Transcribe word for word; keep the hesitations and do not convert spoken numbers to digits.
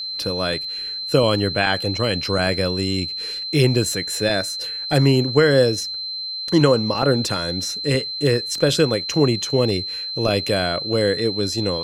to like throw on your back and try and drag a league into success. I mean, whereas, you know, in modern times, it, it especially in like twenty twenty, like uh, where it was, you know,